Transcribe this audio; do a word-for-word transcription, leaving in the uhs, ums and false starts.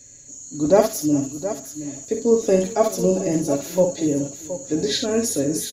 Good afternoon. Good afternoon. People think afternoon ends at four p m The dictionary says